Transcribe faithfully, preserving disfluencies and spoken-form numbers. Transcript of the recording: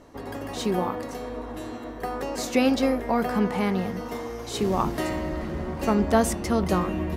she walked. Stranger or companion, she walked. From dusk till dawn.